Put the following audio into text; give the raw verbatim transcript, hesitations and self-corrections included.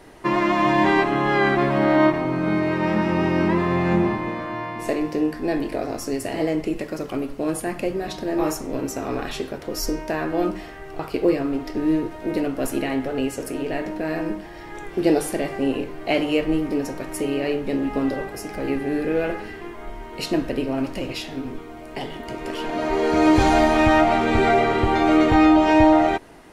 Szerintünk nem igaz az, hogy az ellentétek azok, amik vonzzák egymást, hanem az vonzza a másikat hosszú távon, aki olyan, mint ő, ugyanabban az irányba néz az életben, ugyanazt szeretné elérni, ugyanazok a céljai, ugyanúgy gondolkozik a jövőről, és nem pedig valami teljesen ellentétesen.